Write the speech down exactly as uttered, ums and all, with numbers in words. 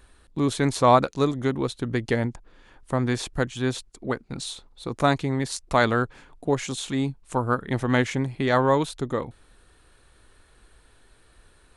Lucien saw that little good was to be gained from this prejudiced witness, so thanking Miss Tyler cautiously for her information, he arose to go.